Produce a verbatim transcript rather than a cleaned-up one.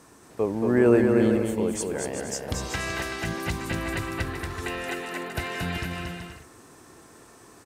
but really, really meaningful experience.